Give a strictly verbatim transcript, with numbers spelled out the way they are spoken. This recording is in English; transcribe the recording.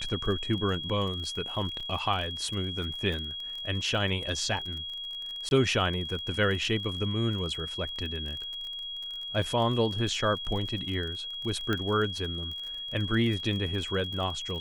to the protuberant bones that humped a hide smooth and thin, and shiny as satin, so shiny that the very shape of the moon was reflected in it. I fondled his sharp-pointed ears, whispered words in them, and breathed into his red nostrils